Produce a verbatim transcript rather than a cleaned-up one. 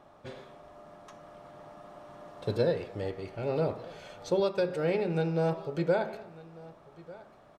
today, maybe. I don't know. So we'll let that drain, and then uh, we'll be back.